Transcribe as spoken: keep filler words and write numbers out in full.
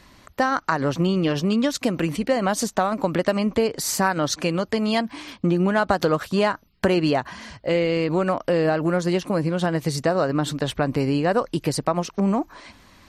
a los niños, niños que en principio además estaban completamente sanos, que no tenían ninguna patología previa. Eh, bueno, eh, algunos de ellos, como decimos, han necesitado además un trasplante de hígado y que sepamos, uno